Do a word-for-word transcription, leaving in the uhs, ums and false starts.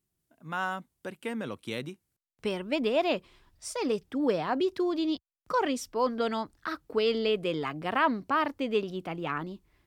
Ma perché me lo chiedi? Per vedere se le tue abitudini corrispondono a quelle della gran parte degli italiani.